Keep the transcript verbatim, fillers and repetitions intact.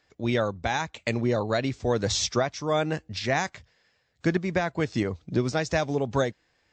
We are back, and we are ready for the stretch run. Jack, good to be back with you. It was nice to have a little break.